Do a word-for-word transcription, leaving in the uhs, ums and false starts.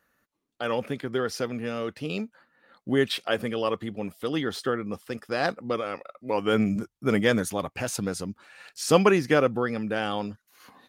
I don't think they're a seventeen and oh team, which I think a lot of people in Philly are starting to think that. But, uh, well, then then again, there's a lot of pessimism. Somebody's got to bring them down.